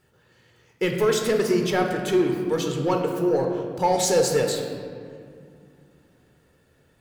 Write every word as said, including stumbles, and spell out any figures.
In First Timothy chapter two, verses one to four, Paul says this: